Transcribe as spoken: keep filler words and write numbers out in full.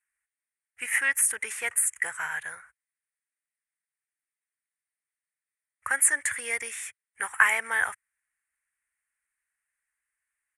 Wie fühlst du dich jetzt gerade? Konzentriere dich noch einmal auf